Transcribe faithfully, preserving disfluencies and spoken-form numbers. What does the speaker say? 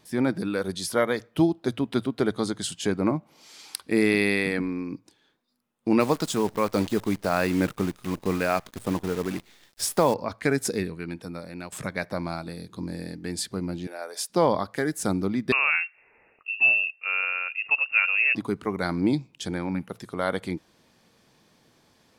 del registrare tutte, tutte, tutte le cose che succedono. E una volta ci avevo provato anch'io con i timer, con le, con le app che fanno quelle robe lì. Sto accarezzando, e ovviamente è naufragata male, come ben si può immaginare. Sto accarezzando l'idea di quei programmi, ce n'è uno in particolare che